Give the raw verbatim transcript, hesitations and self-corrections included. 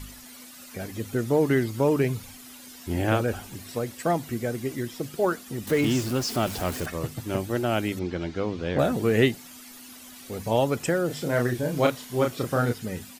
Got to get their voters voting. Yeah, it's like Trump. You got to get your support, your base. Jeez, let's not talk about. No, we're not even going to go there. Well, hey, with all the tariffs and everything, what's what's the furnace made?